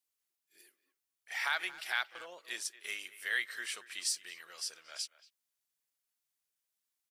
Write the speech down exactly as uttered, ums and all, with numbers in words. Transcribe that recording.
having capital is a very crucial piece to being a real estate investor.